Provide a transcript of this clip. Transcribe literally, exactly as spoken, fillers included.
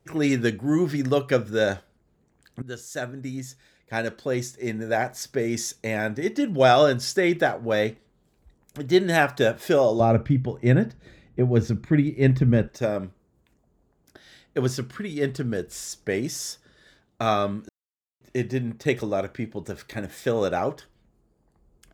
the groovy look of the the seventies kind of placed in that space, and it did well and stayed that way. It didn't have to fill a lot of people in it. It was a pretty intimate um, it was a pretty intimate space. Um, it didn't take a lot of people to kind of fill it out.